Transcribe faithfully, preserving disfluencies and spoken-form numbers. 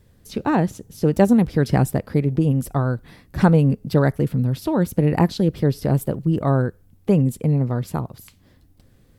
to us. So it doesn't appear to us that created beings are coming directly from their source, but it actually appears to us that we are things in and of ourselves.